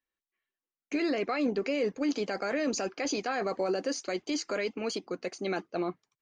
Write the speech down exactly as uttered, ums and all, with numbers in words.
Küll ei paindu keel puldi taga rõõmsalt käsi taeva poole tõstvaid diskoreid muusikuteks nimetama.